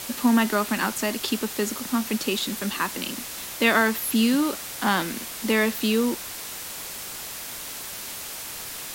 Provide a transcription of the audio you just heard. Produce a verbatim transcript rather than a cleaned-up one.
to pull my girlfriend outside to keep a physical confrontation from happening. There are a few, um, there are a few